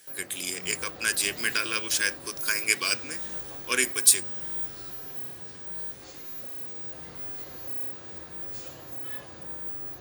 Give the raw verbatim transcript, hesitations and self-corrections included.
packet लिए, एक अपना जेब में डाला, वो शायद खुद खाएंगे बाद में, और एक बच्चे